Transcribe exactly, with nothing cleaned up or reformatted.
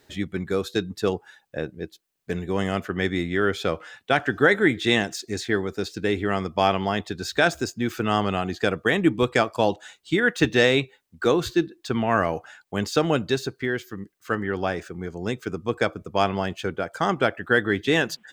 You've been ghosted until uh, it's been going on for maybe a year or so. Doctor Gregory Jantz is here with us today here on The Bottom Line to discuss this new phenomenon. He's got a brand new book out called Here Today, Ghosted Tomorrow, When Someone Disappears from, from Your Life. And we have a link for the book up at the bottom line show dot com. Doctor Gregory Jantz,